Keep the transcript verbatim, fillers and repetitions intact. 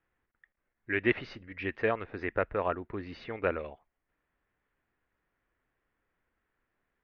Le déficit budgétaire ne faisait pas peur à l'opposition d'alors.